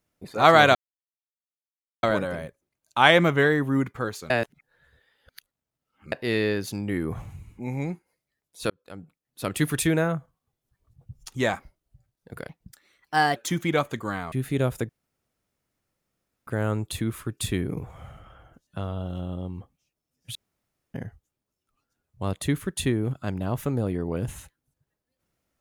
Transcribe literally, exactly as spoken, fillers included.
So all right. All right. All right. I am a very rude person. That is new. Mm-hmm. So I'm so I'm two for two now. Yeah. Okay. Uh, two feet off the ground. Two feet off the ground. Two for two. Um. Here. Well, two for two. I'm now familiar with.